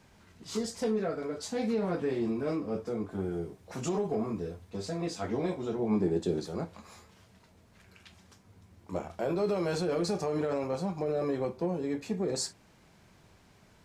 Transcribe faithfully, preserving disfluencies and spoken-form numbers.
시스템이라든가 체계화되어 있는 어떤 그 구조로 보면 돼요. 생리작용의 구조로 보면 되겠죠, 여기서는. 엔도덤에서 여기서 덤이라는 것은 뭐냐면 이것도 이게 피부에